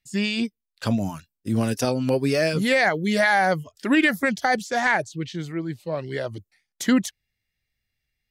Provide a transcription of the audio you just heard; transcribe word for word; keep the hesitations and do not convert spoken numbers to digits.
See? Come on. You want to tell them what we have? Yeah, we have three different types of hats, which is really fun. We have a two